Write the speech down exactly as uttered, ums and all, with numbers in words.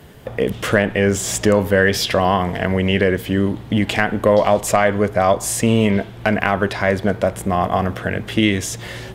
It, print is still very strong, and we need it. If you you can't go outside without seeing an advertisement that's not on a printed piece.